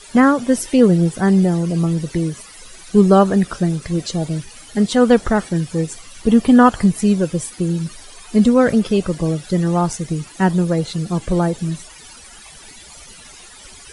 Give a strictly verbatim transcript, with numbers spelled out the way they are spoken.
Now this feeling is unknown among the beasts, who love and cling to each other, and show their preferences, but who cannot conceive of esteem, and who are incapable of generosity, admiration, or politeness.